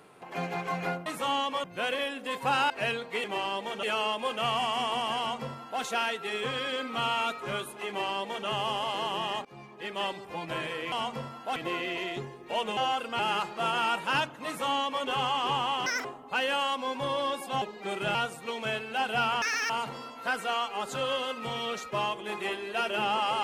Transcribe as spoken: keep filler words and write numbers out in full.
Zaman verildi fel imamına yamına, başaydı ümmet öz imamına. İmam Hümeyni beni olur mehber hak nizamına. Hayamımız vakti rezlum ellere, kaza açılmış bağlı dillere.